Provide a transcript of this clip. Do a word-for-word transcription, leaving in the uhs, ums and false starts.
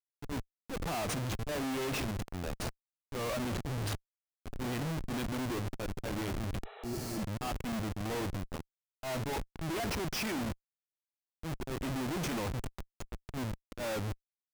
the parts and variations from this. So I mean, we infinite number of variations, marking with loads of them. Uh, but the actual tune, in the original, uh,